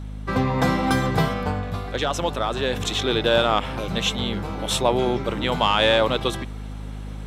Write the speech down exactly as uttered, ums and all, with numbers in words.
Takže já jsem moc rád, že přišli lidé na dnešní oslavu prvního máje. Ono je to zbyt...